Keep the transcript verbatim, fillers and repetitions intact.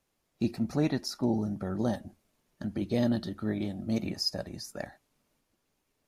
He completed school in Berlin and began a degree in media studies there.